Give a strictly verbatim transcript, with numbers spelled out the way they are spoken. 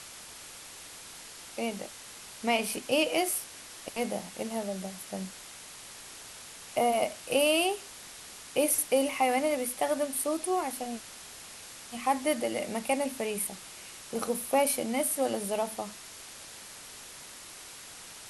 ايه ده؟ ماشي، ايه اسم. ايه ده؟ ايه الهبل ده؟ استنى. آه ايه اس ايه الحيوان اللي بيستخدم صوته عشان يحدد ال- مكان الفريسة؟ الخفاش، النسر، ولا الزرافة؟